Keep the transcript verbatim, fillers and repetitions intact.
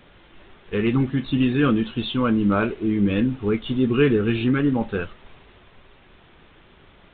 Elle est donc utilisée en nutrition animale et humaine pour équilibrer les régimes alimentaires.